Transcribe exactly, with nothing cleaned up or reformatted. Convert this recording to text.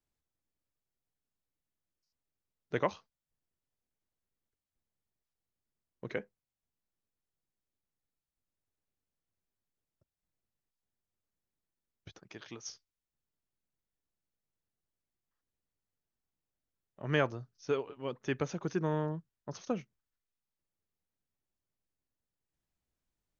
D'accord? Ok. Putain, quelle classe. Oh merde. Ça- ouais, T'es passé à côté d'un un sauvetage?